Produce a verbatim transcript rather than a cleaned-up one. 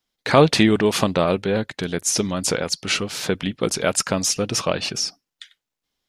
Karl Theodor von Dalberg, der letzte Mainzer Erzbischof, verblieb als Erzkanzler des Reiches.